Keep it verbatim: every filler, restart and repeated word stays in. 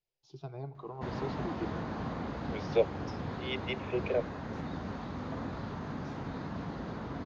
اساسا هي مكرونه بالصلصه بالجبنه. بالظبط. دي دي الفكره.